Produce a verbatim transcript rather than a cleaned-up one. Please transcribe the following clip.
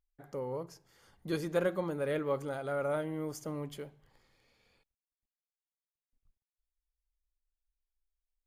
Exacto, box. Yo sí te recomendaría el box, la, la verdad a mí me gusta mucho.